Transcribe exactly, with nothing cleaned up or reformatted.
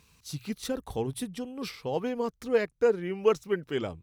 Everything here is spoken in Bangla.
চিকিৎসার খরচের জন্য সবেমাত্র একটা রিইম্বার্সমেন্ট পেলাম।